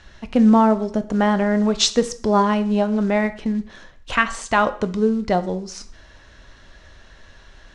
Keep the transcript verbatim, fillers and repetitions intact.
I can marvel at the manner in which this blithe young American cast out the blue devils.